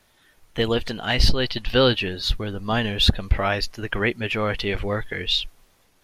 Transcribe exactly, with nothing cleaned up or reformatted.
They lived in isolated villages where the miners comprised the great majority of workers.